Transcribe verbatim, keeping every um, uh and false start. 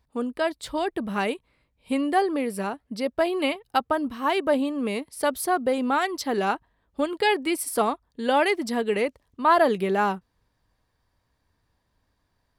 हुनकर छोट भाई हिन्दल मिर्जा, जे पहिने अपन भाय बहिनमे सबसँ बेइमान छलाह, हुनकर दिससँ लड़ैत झगड़ैत मारल गेलाह।